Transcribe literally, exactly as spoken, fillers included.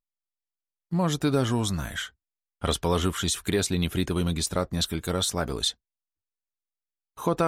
Может, и даже узнаешь. Расположившись в кресле, нефритовый магистрат несколько расслабилась. Ход